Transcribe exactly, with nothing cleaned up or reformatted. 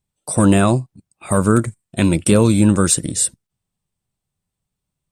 Cornell, Harvard, and McGill universities.